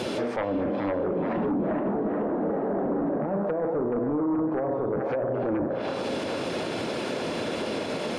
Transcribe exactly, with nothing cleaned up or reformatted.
Father Calvary. I felt a renewed flush of affection